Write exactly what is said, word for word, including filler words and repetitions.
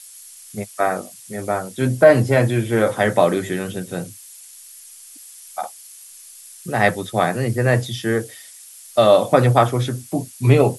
明白了，明白了。就但你现在就是还是保留学生身份。啊。那还不错啊，那你现在其实，呃，换句话说是不没有